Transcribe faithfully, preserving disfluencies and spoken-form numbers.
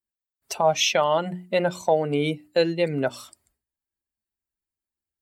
Tá Seán ina chónaí i Limnach.